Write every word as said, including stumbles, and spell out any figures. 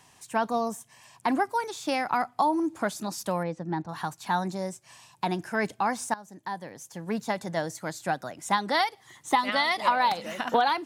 struggles, and we're going to share our own personal stories of mental health challenges and encourage ourselves and others to reach out to those who are struggling. Sound good? Sound, Sound good? good? All right. What I'm